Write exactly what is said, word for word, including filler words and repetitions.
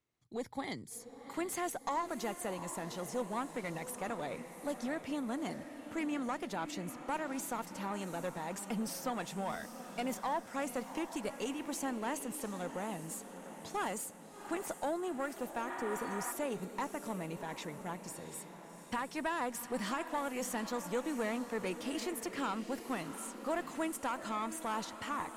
with Quince. Quince has all the jet-setting essentials you'll want for your next getaway, like European linen, premium luggage options, buttery soft Italian leather bags, and so much more. And is all priced at fifty to eighty percent less than similar brands. Plus, Quince only works with factories that use safe and ethical manufacturing practices. Pack your bags with high-quality essentials you'll be wearing for vacations to come with Quince. Go to quince.com slash pack